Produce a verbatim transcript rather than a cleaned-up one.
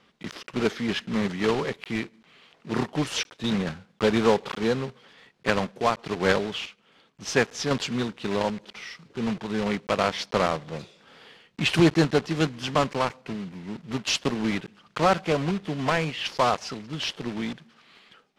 e fotografias que me enviou é que os recursos que tinha para ir ao terreno eram quatro L's de setecentos mil quilómetros que não podiam ir para a estrada. Isto é a tentativa de desmantelar tudo, de destruir. Claro que é muito mais fácil destruir